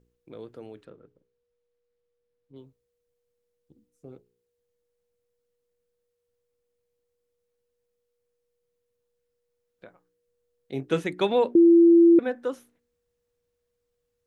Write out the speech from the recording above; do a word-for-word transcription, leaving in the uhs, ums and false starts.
Me gusta mucho, de verdad. Mm. Mm. Claro. Entonces, ¿cómo elementos?